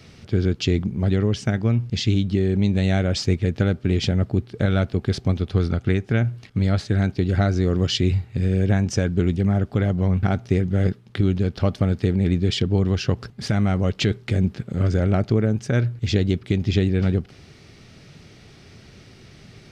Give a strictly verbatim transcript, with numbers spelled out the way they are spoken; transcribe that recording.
közösség Magyarországon, és így minden járásszékhely településen akut ellátóközpontot hoznak létre, ami azt jelenti, hogy a házi orvosi rendszerből ugye már korábban háttérbe küldött hatvanöt évnél idősebb orvosok számával csökkent az ellátórendszer, és egyébként is egyre nagyobb